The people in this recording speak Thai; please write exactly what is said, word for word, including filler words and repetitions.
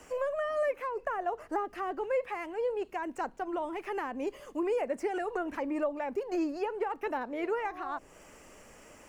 มากๆเลยค่ะตายแล้วราคาก็ไม่แพงแล้วยังมีการจัดจำลองให้ขนาดนี้อุ้ยไม่อยากจะเชื่อเลยว่าเมืองไทยมีโรงแรมที่ดีเยี่ยมยอดขนาดนี้ด้วยอะค่ะ